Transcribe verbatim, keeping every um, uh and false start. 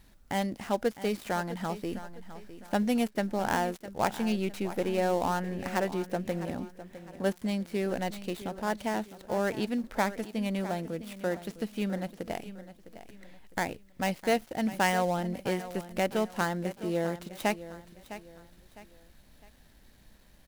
and help it stay strong and healthy. Something as simple as watching a YouTube video on how to do something new, listening to an educational podcast, or even practicing a new language for just a few minutes a day. Alright, my fifth and final one is to schedule time this year to check